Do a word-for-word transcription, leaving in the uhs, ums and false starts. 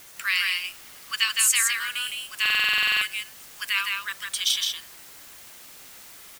Pray, without ceremony, without, without repetition.